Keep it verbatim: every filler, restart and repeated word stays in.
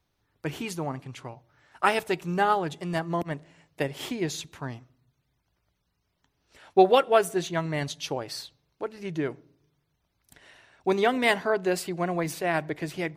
But He's the one in control. I have to acknowledge in that moment that He is supreme. Well, what was this young man's choice? What did he do? When the young man heard this, he went away sad because he had